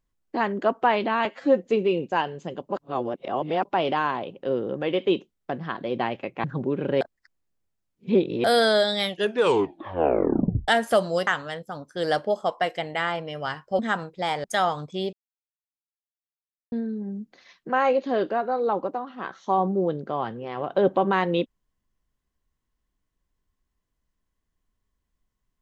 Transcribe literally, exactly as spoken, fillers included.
จันก็ไปได้คือจริงๆจันฉันก็บอกเราหมดแล้วไม่ได้ไปได้เออไม่ได้ติดปัญหาใดๆกับการพูดเร็วเออไงก็เดี๋ยวอ่ะสมมุติสามวันสองคืนแล้วพวกเขาไปกันได้ไหมวะพวกทำแพลนจองที่อืมไม่เธอก็ต้องเราก็ต้องหาข้อมูลก่อนไงว่าเออประมาณนี้